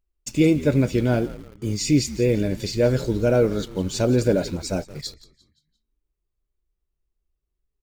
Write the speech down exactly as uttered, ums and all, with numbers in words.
Amnistía Internacional insiste en la necesidad de juzgar a los responsables de las masacres.